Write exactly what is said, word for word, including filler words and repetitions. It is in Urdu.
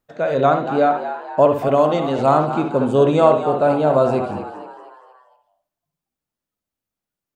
کا اعلان کیا اور فرعونی نظام کی کمزوریاں اور کوتاہیاں واضح کی۔